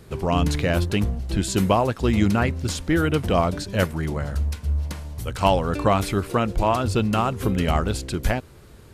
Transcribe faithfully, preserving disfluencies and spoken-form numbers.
the bronze casting to symbolically unite the spirit of dogs everywhere. The collar across her front paw is a nod from the artist to Pat